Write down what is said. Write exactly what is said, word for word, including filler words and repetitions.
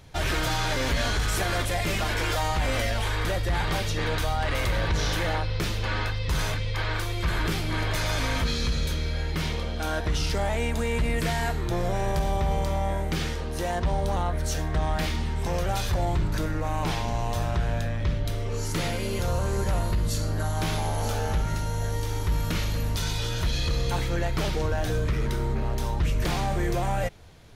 I've been straight with you that moon Demo of tonight Hold up on collide Stay hold on tonight I feel like I'm all out of here